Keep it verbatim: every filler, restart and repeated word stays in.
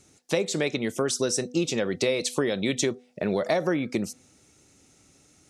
Thanks for making your first listen each and every day. It's free on YouTube and wherever you can